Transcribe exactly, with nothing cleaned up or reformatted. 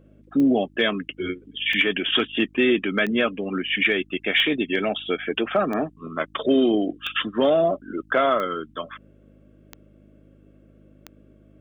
coup en termes de sujet de société et de manière dont le sujet a été caché des violences faites aux femmes. Hein. On a trop souvent le cas d'enfants